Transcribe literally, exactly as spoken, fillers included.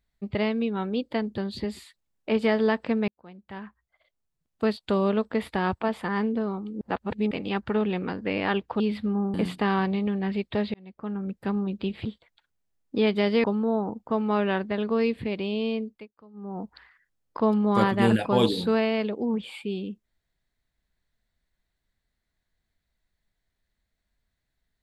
entré de mi mamita, entonces ella es la que me cuenta pues todo lo que estaba pasando. La papi tenía problemas de alcoholismo, estaban en una situación económica muy difícil. Y ella llegó como, como a hablar de algo diferente, como, como Fue a como un dar apoyo. consuelo. Uy, sí.